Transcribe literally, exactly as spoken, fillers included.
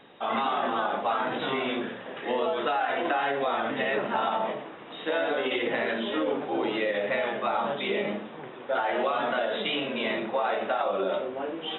妈妈放心，我在台湾很好，这里很舒服也很方便。台湾的新年快到了。